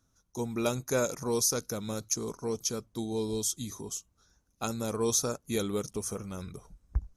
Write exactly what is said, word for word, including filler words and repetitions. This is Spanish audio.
Con Blanca Rosa Camacho Rocha tuvo dos hijos, Ana Rosa y Alberto Fernando.